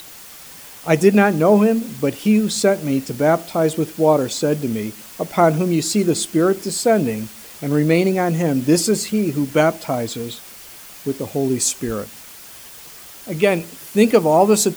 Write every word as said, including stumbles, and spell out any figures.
I did not know him, but he who sent me to baptize with water said to me, upon whom you see the Spirit descending and remaining on him, this is he who baptizes with the Holy Spirit. Again, think of all this